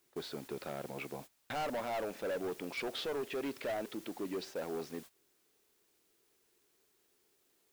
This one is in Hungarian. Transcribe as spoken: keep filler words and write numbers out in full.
köszöntött hármasba. Hárma három fele voltunk sokszor, úgyhogy ritkán tudtuk úgy összehozni.